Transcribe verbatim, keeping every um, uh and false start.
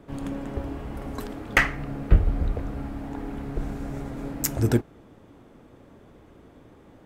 Detect